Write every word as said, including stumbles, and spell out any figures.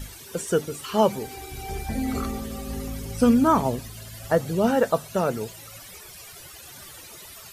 قصة أصحابه. صنعوا أدوار أبطاله.